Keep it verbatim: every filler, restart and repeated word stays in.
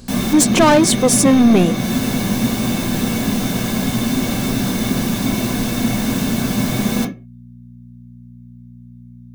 His choice was soon made.